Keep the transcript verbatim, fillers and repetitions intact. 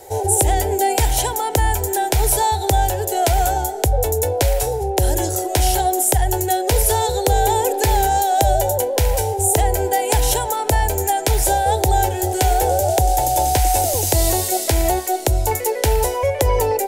Sen de yaşama benden uzaklarda, darıxmışam senden uzaklarda. Sen de yaşama benden uzaklarda.